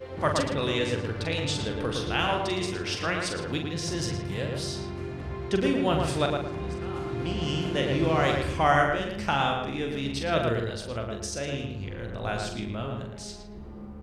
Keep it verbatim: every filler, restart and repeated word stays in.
particularly as it pertains to their personalities, their strengths, their weaknesses, and gifts. To be one flesh does not mean that you are a carbon copy of each other, and that's what I've been saying here in the last few moments.